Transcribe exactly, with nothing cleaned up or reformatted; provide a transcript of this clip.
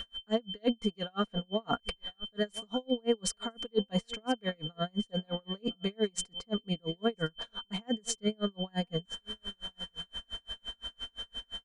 I begged to get off and walk, but as the whole way was carpeted by strawberry vines and there were late berries to tempt me to loiter, I had to stay on the wagon.